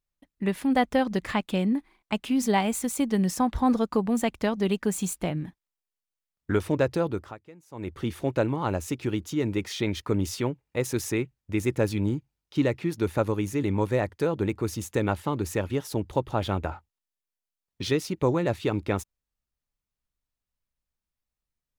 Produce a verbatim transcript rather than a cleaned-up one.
Le fondateur de Kraken accuse la S E C de ne s'en prendre qu'aux bons acteurs de l'écosystème. Le fondateur de Kraken s'en est pris frontalement à la Security and Exchange Commission, S E C, des États-Unis, qui l'accuse de favoriser les mauvais acteurs de l'écosystème afin de servir son propre agenda. Jesse Powell affirme qu'un